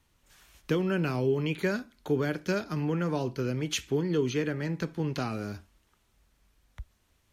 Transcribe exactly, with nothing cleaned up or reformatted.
Té una nau única coberta amb una volta de mig punt lleugerament apuntada.